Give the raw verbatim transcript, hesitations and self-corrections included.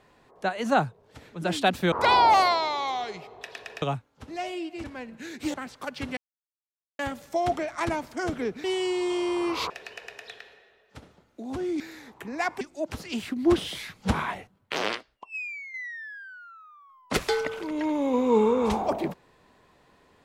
Da ist er, unser Stadtführer. Ladies and Gentlemen, hier ist Maskottchen, der Vogel aller Vögel. Ui, Klappe, ups, ich muss mal. Oh, und die